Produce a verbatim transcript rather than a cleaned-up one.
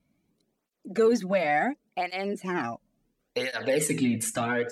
goes where and ends how? Yeah, basically it starts